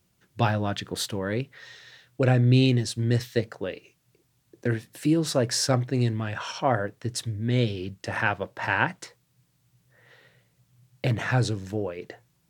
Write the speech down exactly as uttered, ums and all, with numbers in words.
biological story. What I mean is mythically. There feels like something in my heart that's made to have a pat and has a void.